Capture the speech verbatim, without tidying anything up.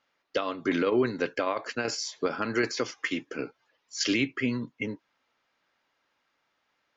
Down below in the darkness were hundreds of people, sleeping in